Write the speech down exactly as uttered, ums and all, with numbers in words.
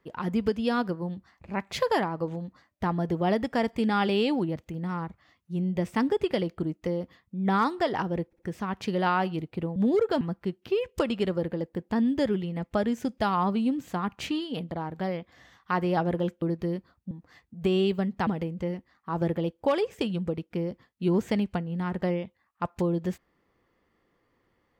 அதிபதியாகவும் இரட்சகராகவும் தமது வலது கரத்தினாலே உயர்த்தினார். இந்த சங்கதிகளை குறித்து நாங்கள் அவருக்கு சாட்சிகளாயிருக்கிறோம். மூர்க்கமக்கு கீழ்ப்படுகிறவர்களுக்கு தந்தருளின பரிசுத்த ஆவியும் சாட்சி என்றார்கள். அதை அவர்கள் பொழுது தேவன் தமடைந்து அவர்களை கொலை செய்யும்படிக்கு யோசனை பண்ணினார்கள். அப்பொழுது